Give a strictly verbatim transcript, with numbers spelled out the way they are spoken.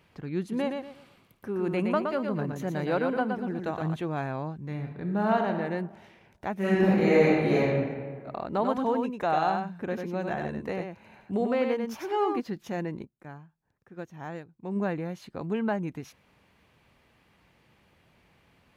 요즘에, 요즘에 그, 그 냉방병도 많잖아요. 여름 감기 걸려도 안 좋아요. 네, 웬만하면은 따뜻하게 예. 어, 너무, 너무 더우니까 그러신 건 아는데 몸에는 차가운 게 좋지 않으니까 그거 잘 몸 관리하시고 물 많이 드시고.